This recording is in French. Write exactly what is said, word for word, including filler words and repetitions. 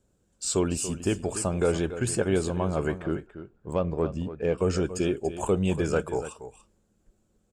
Sollicité pour s'engager plus sérieusement avec eux, Vendredi est rejeté au premier désaccord.